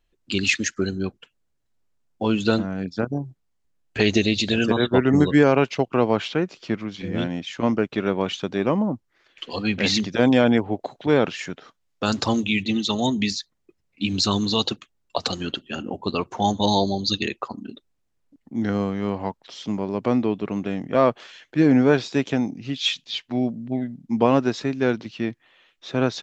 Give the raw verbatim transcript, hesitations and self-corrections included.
gelişmiş bölüm yoktu. O yüzden Yani zaten P D R'cilere nasıl P D R bölümü bakıyorlar? bir ara çok revaçtaydı ki Ruzi. Evet. Yani şu an belki revaçta değil ama Abi bizim eskiden yani hukukla yarışıyordu. ben tam girdiğim zaman biz imzamızı atıp atanıyorduk yani. O kadar puan falan almamıza gerek kalmıyordu. Yo yo haklısın valla ben de o durumdayım. Ya bir de üniversiteyken hiç, hiç bu bu bana deseydilerdi ki Serhat